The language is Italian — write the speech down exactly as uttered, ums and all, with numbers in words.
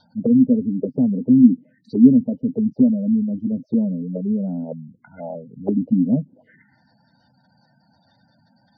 Veramente interessante, quindi se io non faccio attenzione alla mia immaginazione in maniera uh, volitiva,